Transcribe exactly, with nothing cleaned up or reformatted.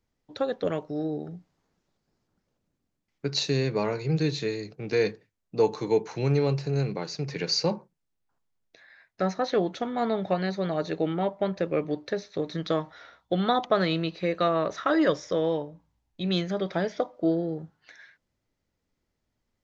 못하겠더라고. 그치, 말하기 힘들지. 근데 너 그거 부모님한테는 말씀드렸어? 나 사실 오천만 원 관해서는 아직 엄마 아빠한테 말 못했어. 진짜 엄마 아빠는 이미 걔가 사위였어. 이미 인사도 다 했었고.